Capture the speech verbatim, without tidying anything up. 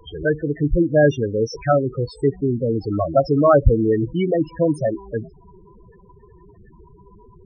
So for the complete version of this, it currently costs fifteen dollars a month. That's in my opinion. If you make content of